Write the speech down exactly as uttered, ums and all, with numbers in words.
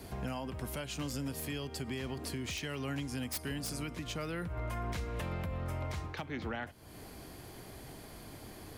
and all the professionals in the field to be able to share learnings and experiences with each other. Companies react.